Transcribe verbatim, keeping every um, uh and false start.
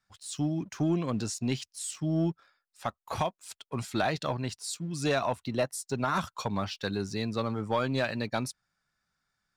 zu tun und es nicht zu verkopft und vielleicht auch nicht zu sehr auf die letzte Nachkommastelle sehen, sondern wir wollen ja in eine ganz